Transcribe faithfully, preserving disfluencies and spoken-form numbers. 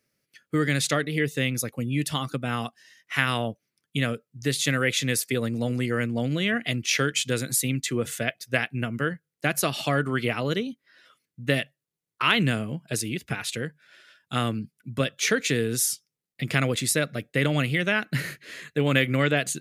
who are going to start to hear things like when you talk about how, you know, this generation is feeling lonelier and lonelier and church doesn't seem to affect that number. That's a hard reality that I know as a youth pastor. Um, but churches, and kind of what you said, like they don't want to hear that. They want to ignore that